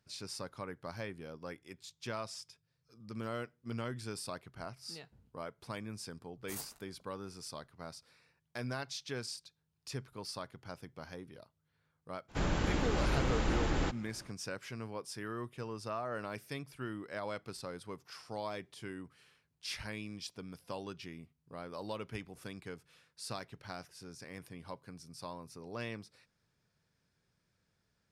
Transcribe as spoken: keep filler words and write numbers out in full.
It's just psychotic behavior. Like, it's just the Min- Minogues are psychopaths, yeah. right? Plain and simple. These these brothers are psychopaths, and that's just typical psychopathic behavior, right? People have a real misconception of what serial killers are, and I think through our episodes we've tried to change the mythology, right? A lot of people think of psychopaths as Anthony Hopkins in Silence of the Lambs.